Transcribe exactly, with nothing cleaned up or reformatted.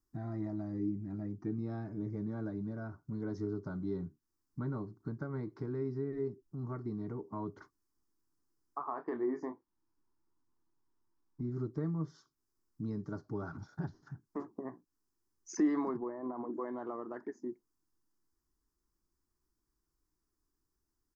Ay, Aladdin, Aladdin tenía, el genio de Aladdin era muy gracioso también. Bueno, cuéntame, ¿qué le dice un jardinero a otro? Ajá, ¿qué le dicen? Disfrutemos mientras podamos. Sí, muy buena, muy buena, la verdad que sí.